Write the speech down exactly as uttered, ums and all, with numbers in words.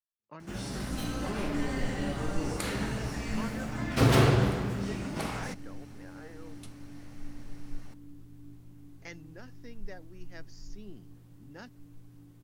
On your on your I don't I don't and nothing that we have seen, nothing